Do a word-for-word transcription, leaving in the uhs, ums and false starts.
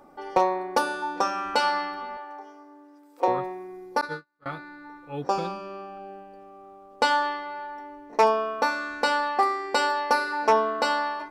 Fourth fret, open.